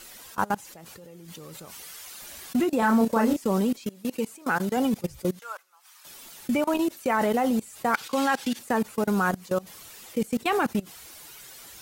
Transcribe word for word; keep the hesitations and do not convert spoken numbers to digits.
all'aspetto religioso. Vediamo quali sono i cibi che si mangiano in questo giorno. Devo iniziare la lista con la pizza al formaggio, che si chiama pizza